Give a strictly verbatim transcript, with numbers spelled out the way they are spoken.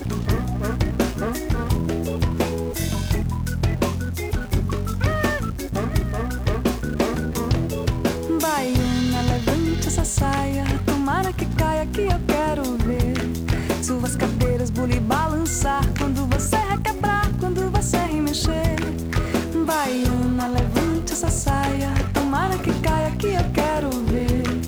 Baiana, levante essa saia, tomara que caia que eu quero ver suas cadeiras bule balançar quando você requebrar, quando você remexer. Baiana, levante essa saia, tomara que caia que eu quero ver